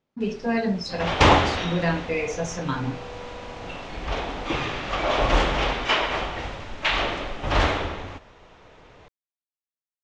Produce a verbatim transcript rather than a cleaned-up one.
visto de la emisora Fox durante esa semana?